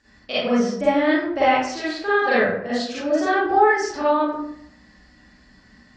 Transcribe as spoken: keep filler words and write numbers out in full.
It was Dan Baxter's father, as true as I'm born, Tom.